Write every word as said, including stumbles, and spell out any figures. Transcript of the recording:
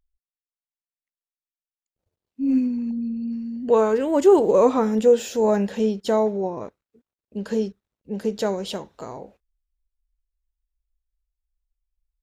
嗯，我就我就我好像就说你可以叫我，你可以你可以叫我小高。